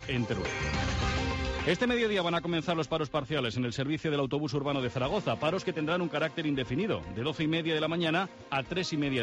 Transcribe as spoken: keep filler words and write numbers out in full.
en Teruel. Este mediodía van a comenzar los paros parciales en el servicio del autobús urbano de Zaragoza, paros que tendrán un carácter indefinido, de doce y media de la mañana a tres y media